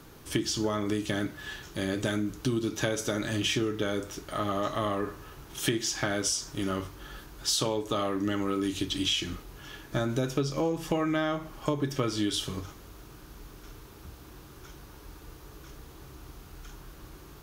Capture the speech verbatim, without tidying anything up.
fix one leak and uh, then do the test and ensure that uh, our fix has, you know, solved our memory leakage issue. And that was all for now. Hope it was useful.